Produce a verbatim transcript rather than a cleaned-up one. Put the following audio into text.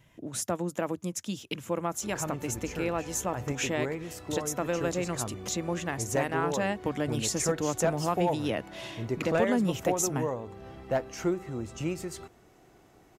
Ústavu zdravotnických informací a statistiky Ladislav Dušek představil veřejnosti tři možné scénáře, podle nich se situace mohla vyvíjet. Kde podle nich teď jsme?